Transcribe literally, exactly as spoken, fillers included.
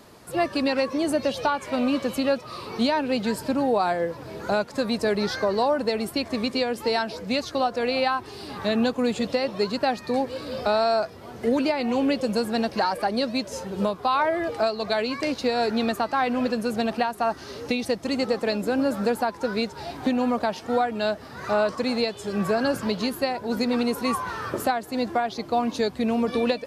Kemi rreth njëzet e shtatë fëmijë të cilët janë regjistruar këtë vit të ri shkollor dhe risi këtij viti është se janë dhjetë shkolla të reja në kryeqytet dhe gjithashtu ulja e numrit të nxënësve në klasa. Një vit më parë llogaritej që një mesatar e numrit të nxënësve në klasa të ishte tridhjetë e tre nxënës, ndërsa këtë vit ky numër ka shkuar në tridhjetë nxënës, megjithse udhëzimi i Ministrisë së Arsimit parashikon që ky numër të ulet